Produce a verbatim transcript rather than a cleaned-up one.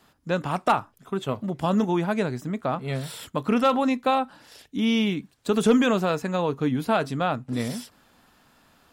난 봤다. 그렇죠. 뭐 받는 거 확인하겠습니까? 예. 막 그러다 보니까 이 저도 전 변호사 생각하고 거의 유사하지만 네.